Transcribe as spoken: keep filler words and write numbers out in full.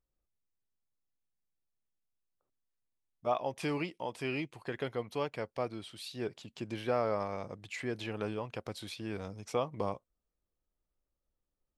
Bah, en théorie, en théorie, pour quelqu'un comme toi qui a pas de soucis, euh, qui, qui est déjà euh, habitué à digérer la viande, qui a pas de soucis euh, avec ça, bah